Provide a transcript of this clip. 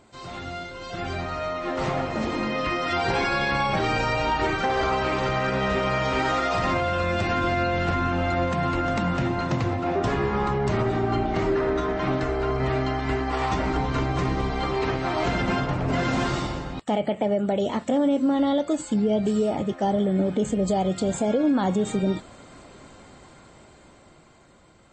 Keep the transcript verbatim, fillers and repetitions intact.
కరకట్ట వెంబడి అక్రమ నిర్మాణాలకు సిఆర్డీఏ అధికారులు నోటీసులు జారీ చేశారు. మాజీ సీఎం